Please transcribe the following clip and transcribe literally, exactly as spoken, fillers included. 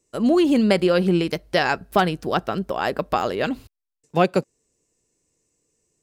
muihin medioihin liitettyä fanituotantoa aika paljon. Vaikka